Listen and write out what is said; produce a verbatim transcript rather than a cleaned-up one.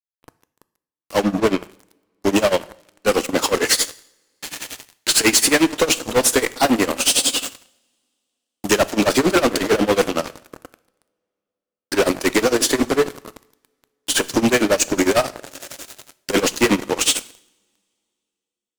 a un buen puñado de los mejores. seiscientos doce años de la fundación de la Antequera moderna. La Antequera de siempre se funde en la oscuridad de los tiempos.